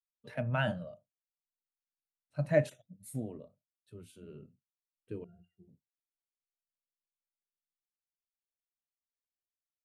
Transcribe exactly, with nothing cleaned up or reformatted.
太慢了，它太重复了，就是对我来说。